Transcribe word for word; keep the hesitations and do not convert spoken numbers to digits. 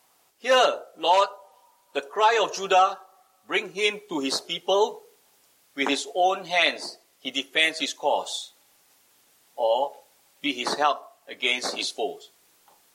Hear, Lord, the cry of Judah, bring him to his people. With his own hands he defends his cause, or be his help against his foes.